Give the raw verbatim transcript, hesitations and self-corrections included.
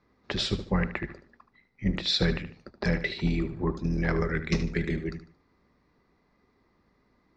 Disappointed, he decided that he would never again believe in